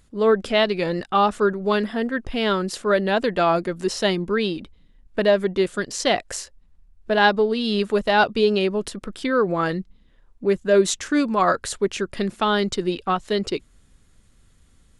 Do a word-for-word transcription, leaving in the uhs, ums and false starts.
Lord Cadogan offered one hundred pounds for another dog of the same breed, but of a different sex. But I believe, without being able to procure one, with those true marks which are confined to the authentic